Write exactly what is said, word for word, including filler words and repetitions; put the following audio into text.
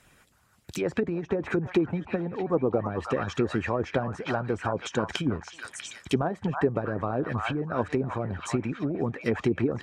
Die S P D stellt künftig nicht mehr den Oberbürgermeister in Schleswig-Holsteins Landeshauptstadt Kiel. Die meisten Stimmen bei der Wahl entfielen auf den von C D U und F D P und